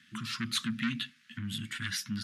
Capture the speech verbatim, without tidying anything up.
Schutzgebiet im Südwesten